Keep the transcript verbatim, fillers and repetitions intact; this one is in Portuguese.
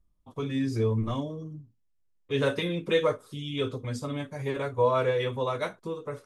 Florianópolis, eu não. Eu já tenho um emprego aqui, eu tô começando minha carreira agora, e eu vou largar tudo pra